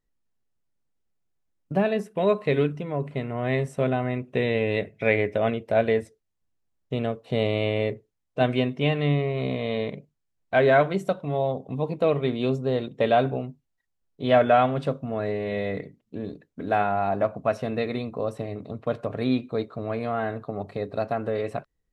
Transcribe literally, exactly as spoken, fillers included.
Dale, supongo que el último que no es solamente reggaetón y tales, sino que también tiene, había visto como un poquito reviews del, del álbum y hablaba mucho como de l- la, la ocupación de gringos en, en Puerto Rico y cómo iban como que tratando de esa.